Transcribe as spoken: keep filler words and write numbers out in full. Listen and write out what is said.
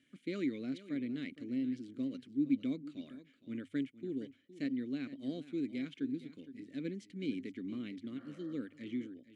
Her failure last Friday night to land Missus Gullett's ruby dog collar when her French poodle sat in your lap all through the Gaster musical is evidence to me that your mind's not as alert as usual.